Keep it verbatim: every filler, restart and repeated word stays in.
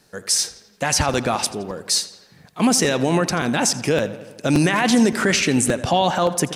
works. That's how the gospel works. I'm going to say that one more time. That's good. Imagine the Christians that Paul helped to